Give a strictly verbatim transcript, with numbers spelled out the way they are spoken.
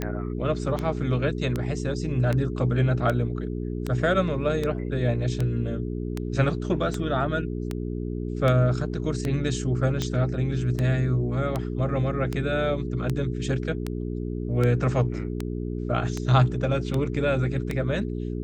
وانا بصراحه في اللغات يعني بحس نفسي ان عندي القابليه ان اتعلم وكده. ففعلا والله رحت يعني عشان عشان ادخل بقى سوق العمل، فاخدت كورس انجليش وفعلا اشتغلت على الانجليش بتاعي. ومره مره كده قمت مقدم في شركه واترفضت. مم. فقعدت ثلاث شهور كده ذاكرت كمان،